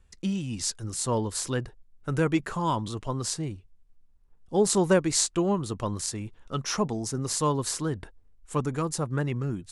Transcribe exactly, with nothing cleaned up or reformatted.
ease in the soul of Slid, and there be calms upon the sea. Also there be storms upon the sea, and troubles in the soul of Slid, for the gods have many moods.